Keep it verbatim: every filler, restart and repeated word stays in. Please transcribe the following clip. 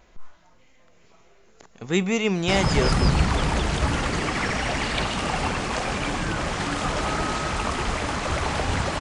Выбери мне одежду.